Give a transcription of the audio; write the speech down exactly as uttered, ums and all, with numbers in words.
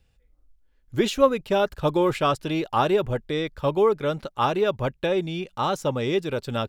વિશ્વવિખ્યાત ખગોળશાસ્ત્રી આર્યભટ્ટે ખગોળગ્રંથ આર્યભટ્ટયની આ સમયે જ રચના